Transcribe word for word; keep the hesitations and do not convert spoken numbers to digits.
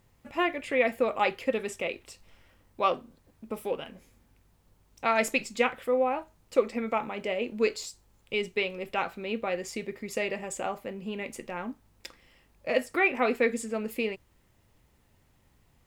Purgatory, I thought I could have escaped. Well, before then. Uh, I speak to Jack for a while, talk to him about my day, which is being lived out for me by the Super Crusader herself, and he notes it down. It's great how he focuses on the feeling.